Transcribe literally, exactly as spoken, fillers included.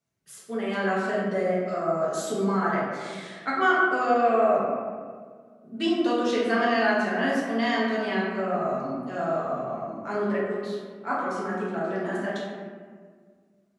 spune ea la fel de uh, sumare. Acum, uh, vin totuși examenele naționale, spunea Antonia că uh, anul trecut, aproximativ la vremea asta,